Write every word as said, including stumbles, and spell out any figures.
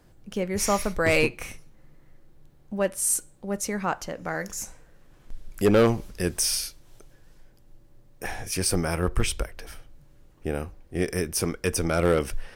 Give yourself a break. What's what's your hot tip, Bargs? You know, it's it's just a matter of perspective. You know, it's a it's a matter of